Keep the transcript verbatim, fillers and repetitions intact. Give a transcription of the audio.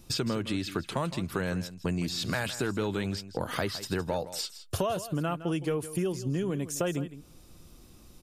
emojis for taunting friends when you smash their buildings or heist their vaults. Plus, Monopoly Go feels new and exciting